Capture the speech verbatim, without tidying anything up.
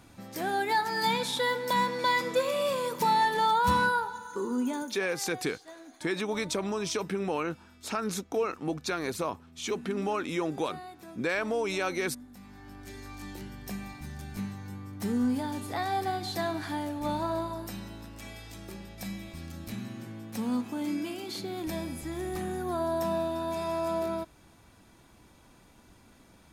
세트 돼지고기 전문 쇼핑몰 산수골 목장에서 쇼핑몰 이용권, 네모 이야기에서